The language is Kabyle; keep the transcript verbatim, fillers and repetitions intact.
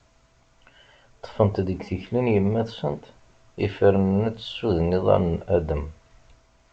Ṭṭfent deg tikli n yemma-tsent, ifernent sudden iḍarren n Adem.